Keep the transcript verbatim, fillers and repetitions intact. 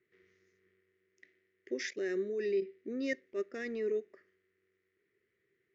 Пошлая Молли: нет, пока не рок.